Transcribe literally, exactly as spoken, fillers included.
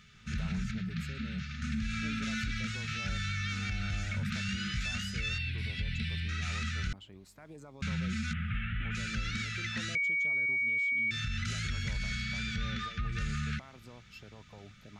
Udało się medycyny, no i z racji tego, że e, ostatnimi czasy dużo rzeczy pozmieniało się w naszej ustawie zawodowej, możemy nie tylko leczyć, ale również i diagnozować. Także zajmujemy się bardzo szeroką tematyką.